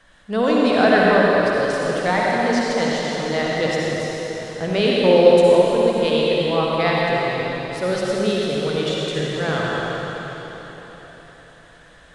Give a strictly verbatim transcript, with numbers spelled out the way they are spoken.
Knowing the utter hopelessness of attracting his attention from that distance, I made bold to open the gate and walk after him, so as to meet him when he should turn round.